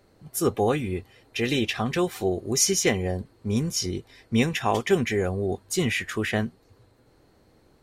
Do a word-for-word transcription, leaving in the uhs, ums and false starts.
字伯宇，直隶常州府无锡县人，民籍，明朝政治人物、进士出身。